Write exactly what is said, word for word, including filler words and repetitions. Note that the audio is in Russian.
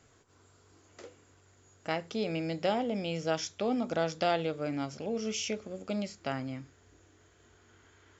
какими медалями и за что награждали военнослужащих в афганистане